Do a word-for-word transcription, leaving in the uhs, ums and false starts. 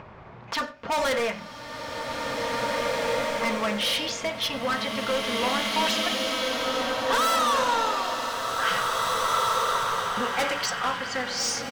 to pull it in. And when she said she wanted to go to law enforcement, the ethics officer